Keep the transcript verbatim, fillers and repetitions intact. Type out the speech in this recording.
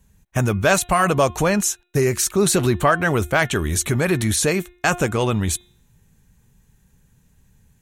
And the best part about Quince, they exclusively partner with factories committed to safe, ethical, and responsible